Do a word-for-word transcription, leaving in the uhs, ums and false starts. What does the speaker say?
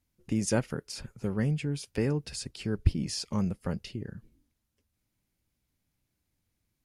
These efforts, the Rangers failed to secure peace on the frontier.